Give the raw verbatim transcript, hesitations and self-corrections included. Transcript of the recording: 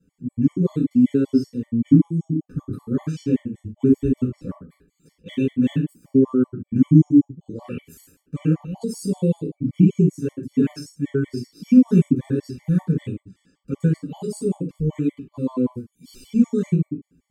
new ideas and new progression within the park. And it meant for new life. But it also means that, yes, there's healing that is happening, but there's also a point of healing